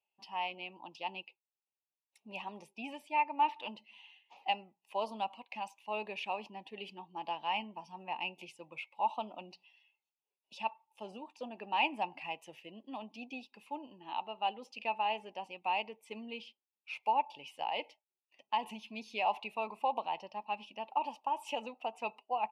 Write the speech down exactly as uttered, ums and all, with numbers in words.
teilnehmen. Und Yannick, wir haben das dieses Jahr gemacht und ähm, vor so einer Podcast-Folge schaue ich natürlich nochmal da rein, was haben wir eigentlich so besprochen, und ich habe versucht, so eine Gemeinsamkeit zu finden, und die, die ich gefunden habe, war lustigerweise, dass ihr beide ziemlich sportlich seid. Als ich mich hier auf die Folge vorbereitet habe, habe ich gedacht, oh, das passt ja super zur Proaktivität.